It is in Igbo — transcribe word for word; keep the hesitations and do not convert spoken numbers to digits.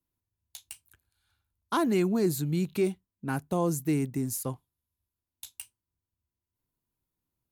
A na-enwe ezumike na Tọzdee dị nsọ.